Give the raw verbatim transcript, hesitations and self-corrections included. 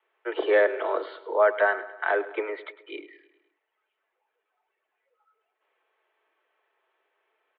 Here knows what an alchemist is.